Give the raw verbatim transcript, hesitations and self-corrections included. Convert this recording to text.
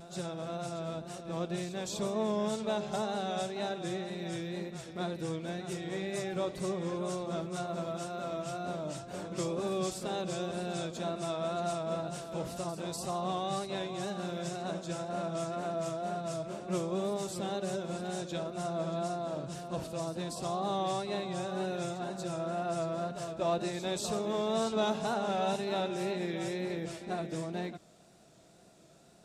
دادی نشون به هر یلی مردونگی را تو امه رو سر جمع افتاد سایه عجب رو سر جمع افتاد سایه عجب دادی نشون به هر یلی مردونگی